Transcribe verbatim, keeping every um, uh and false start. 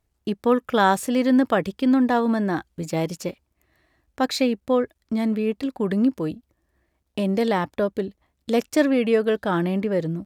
ഇപ്പോൾ ക്ലാസ്സിലിരുന്ന് പഠിക്കുന്നുണ്ടാവുമെന്നാ വിചാരിച്ചെ, പക്ഷെ ഇപ്പോൾ ഞാൻ വീട്ടിൽ കുടുങ്ങിപ്പോയി. എൻറെ ലാപ്ടോപ്പിൽ ലെക്ചർ വീഡിയോകൾ കാണേണ്ടി വരുന്നു.